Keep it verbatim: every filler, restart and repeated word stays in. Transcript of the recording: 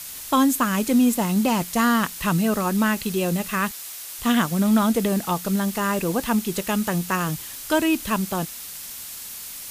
ตอนสายจะมีแสงแดดจ้าทำให้ร้อนมากทีเดียวนะคะถ้าหากว่าน้องๆจะเดินออกกำลังกายหรือว่าทำกิจกรรมต่างๆก็รีบทำตอน